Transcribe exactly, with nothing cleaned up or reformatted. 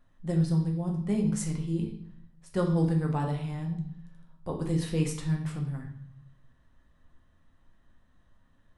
"There is only one thing," said he, still holding her by the hand, but with his face turned from her.